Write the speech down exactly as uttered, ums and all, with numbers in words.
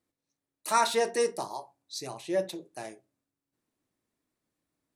他先得到小学城等。